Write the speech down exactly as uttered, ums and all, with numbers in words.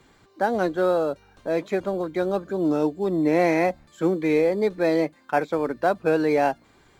당은 저 최통국 정업 중 어군네 송대에 니베 가르쳐버렸다 별이야